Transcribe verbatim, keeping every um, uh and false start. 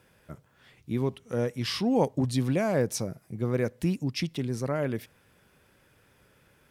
И вот э, Ишуа удивляется, говоря, ты учитель Израиля.